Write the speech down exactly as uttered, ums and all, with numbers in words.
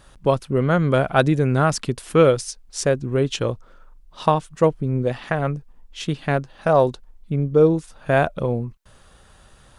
But remember, I didn't ask it first, said Rachel, half dropping the hand she had held in both her own.